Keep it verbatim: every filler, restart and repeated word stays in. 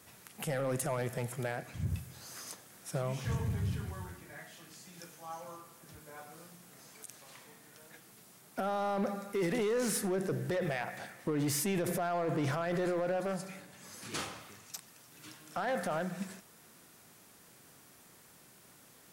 can't really tell anything from that. So. Can you show a picture where we can actually see the flower in the bathroom? Um, it is with the bitmap, where you see the flower behind it or whatever. I have time.